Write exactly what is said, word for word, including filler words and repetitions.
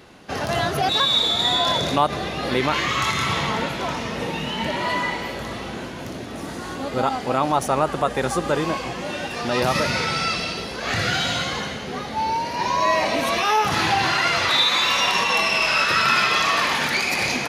Note lima. Orang, orang masalah tempat resep tadi nak. Nah, ya H P.